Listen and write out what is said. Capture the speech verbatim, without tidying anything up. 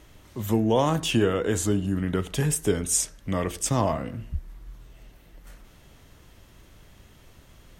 The light year is a unit of distance, not of time.